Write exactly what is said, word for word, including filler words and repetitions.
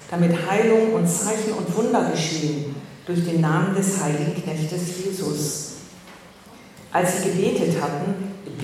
damit Heilung und Zeichen und Wunder geschehen durch den Namen des heiligen Knechtes Jesus. Als sie gebetet hatten,